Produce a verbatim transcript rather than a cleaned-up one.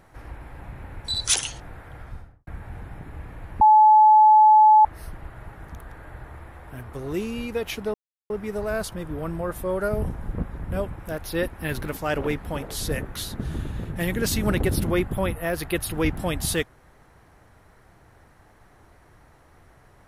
I believe that should be the last, maybe one more photo. Nope, that's it, and it's going to fly to waypoint six. And you're going to see when it gets to waypoint, as it gets to waypoint six,